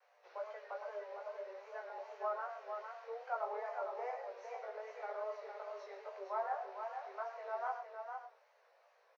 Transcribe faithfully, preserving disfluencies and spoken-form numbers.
Puede ser parte de, de mi vida venezolana, nunca la voy a cambiar, siempre me he declarado cien por ciento cubana y más que nada